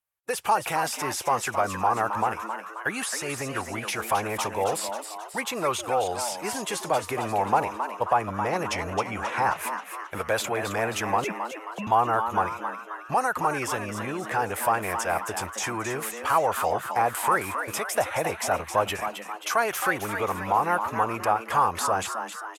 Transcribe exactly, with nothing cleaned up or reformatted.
This podcast is sponsored by Monarch Money. Are you saving to reach your financial goals? Reaching those goals isn't just about getting more money, but by managing what you have. And the best way to manage your money? Monarch Money. Monarch Money is a new kind of finance app that's intuitive, powerful, ad-free, and takes the headaches out of budgeting. Try it free when you go to monarch money dot com slash